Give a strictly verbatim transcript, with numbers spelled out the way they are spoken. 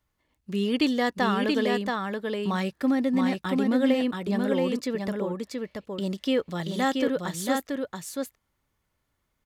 വീടില്ലാത്ത ആളുകളെയും മയക്കുമരുന്നിന് അടിമകളെയും ഞങ്ങൾ ഓടിച്ചുവിട്ടപ്പോൾ എനിക്ക് വല്ലാത്തൊരു വല്ലാത്തൊരു അസ്വസ്ഥ